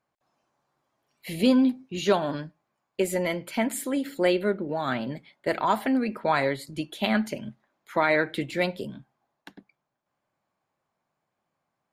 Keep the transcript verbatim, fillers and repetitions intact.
Vin jaune is an intensely flavored wine that often requires decanting prior to drinking.